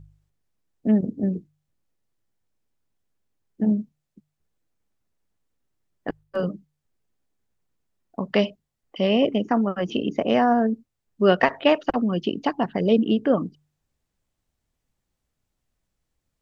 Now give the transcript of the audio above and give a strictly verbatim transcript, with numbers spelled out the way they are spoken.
ừ, ừ, ừ, ừ. Ok, thế thế xong rồi chị sẽ ờ, vừa cắt ghép xong rồi chị chắc là phải lên ý tưởng